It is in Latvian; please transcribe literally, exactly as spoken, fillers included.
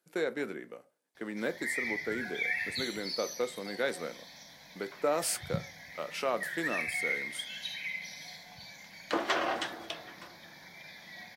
tajā biedrībā, ka viņi netic varbūt tā ideja. Mēs negribam tādu personīgi aizvainot. Bet tas, ka šāds finansējums